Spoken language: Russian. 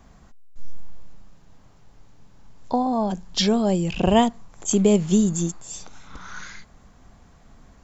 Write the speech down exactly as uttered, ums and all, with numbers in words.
о джой рад тебя видеть